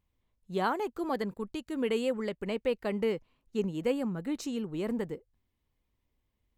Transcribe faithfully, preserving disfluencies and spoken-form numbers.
யானைக்கும் அதன் குட்டிக்கும் இடையே உள்ள பிணைப்பைக் கண்டு என் இதயம் மகிழ்ச்சியில் உயர்ந்தது.